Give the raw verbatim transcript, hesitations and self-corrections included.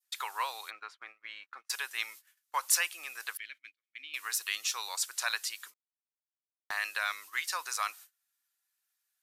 role in this when we consider them partaking in the development of many residential hospitality and um, retail design